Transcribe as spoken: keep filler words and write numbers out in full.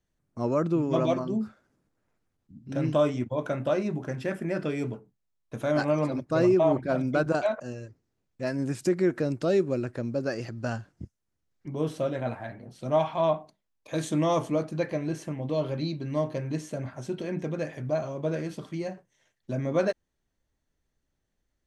ما برضو ده لما برضو كان مم. طيب، هو كان طيب وكان شايف ان هي طيبه. انت فاهم ان لا، انا لما كان طيب طلبتها مش وكان عارف ايه بدأ وبتاع. آه، يعني تفتكر كان طيب ولا كان بدأ يحبها؟ بص اقول لك على حاجه الصراحه، تحس ان هو في الوقت ده كان لسه الموضوع غريب، ان هو كان لسه، انا حسيته امتى بدا يحبها او بدا يثق فيها، لما بدا